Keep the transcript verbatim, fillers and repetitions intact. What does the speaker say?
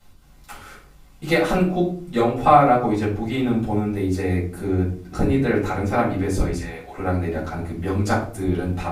이게 한국 영화라고 이제 보기는 보는데 이제 그 흔히들 다른 사람 입에서 이제 오르락내리락하는 그 명작들은 다